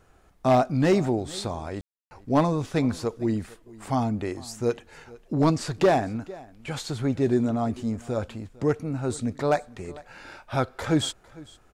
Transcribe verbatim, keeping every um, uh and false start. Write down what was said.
Uh, naval side, one of the things that we've found is that once again, just as we did in the nineteen thirties, Britain has neglected her coast